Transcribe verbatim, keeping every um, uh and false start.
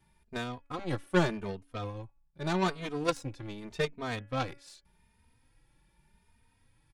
Now, I'm your friend, old fellow, and I want you to listen to me and take my advice.